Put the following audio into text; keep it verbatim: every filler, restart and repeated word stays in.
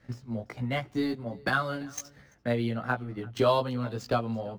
more connected, more balanced. Maybe you're not happy with your job and you want to discover more